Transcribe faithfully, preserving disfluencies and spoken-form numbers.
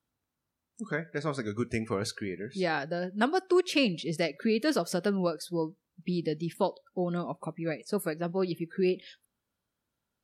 Okay, that sounds like a good thing for us creators. Yeah, the number two change is that creators of certain works will be the default owner of copyright. So for example, if you create